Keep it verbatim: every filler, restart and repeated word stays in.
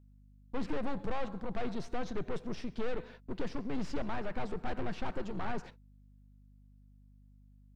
Depois que levou o pródigo para um país distante, depois para o chiqueiro, porque achou que merecia mais, a casa do pai estava chata demais.